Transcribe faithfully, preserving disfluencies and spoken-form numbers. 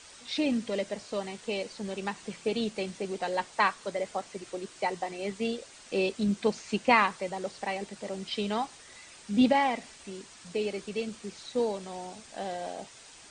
cento le persone che sono rimaste ferite in seguito all'attacco delle forze di polizia albanesi e intossicate dallo spray al peperoncino. Diversi dei residenti sono eh,